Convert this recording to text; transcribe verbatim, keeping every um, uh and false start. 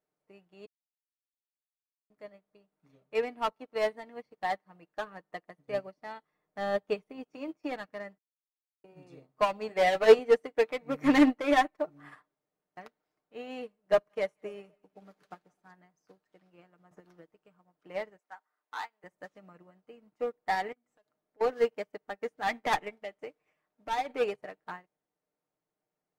ते game connect even hockey players आणि व शिकायत हमिका हद तक अस्ते अगोसा कैसे चेंज किया ना करन कौमी लेवल जैसे क्रिकेट में करनते या तो ए गप के अस्ते हुकूमत पाकिस्तान है सोच करेंगे लम्हा जरूरत है कि हम प्लेयर्स जैसा आए दस्ता से मरुवंते इनचो टैलेंट बोल रहे कैसे पाकिस्तान टैलेंट ऐसे बाय देगे सरकार